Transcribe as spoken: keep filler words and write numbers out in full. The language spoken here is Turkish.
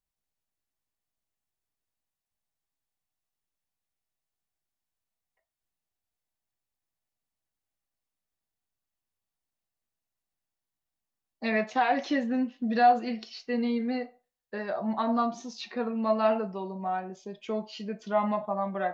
Evet, herkesin biraz ilk iş deneyimi e, anlamsız çıkarılmalarla dolu maalesef. Çoğu kişi de travma falan bırak.